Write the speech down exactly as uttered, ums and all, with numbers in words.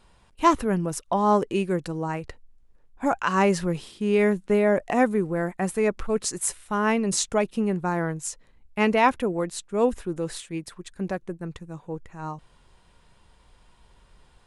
Catherine was all eager delight. Her eyes were here, there, everywhere as they approached its fine and striking environs, and afterwards drove through those streets which conducted them to the hotel.